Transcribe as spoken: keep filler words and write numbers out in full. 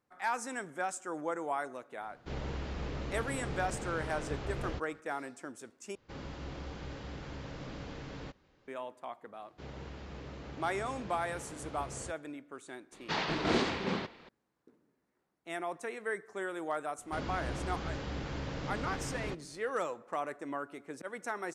As an investor, what do I look at? Every investor has a different breakdown in terms of team we all talk about. My own bias is about seventy percent team. And I'll tell you very clearly why that's my bias. Now, I, I'm not saying zero product and market, because every time I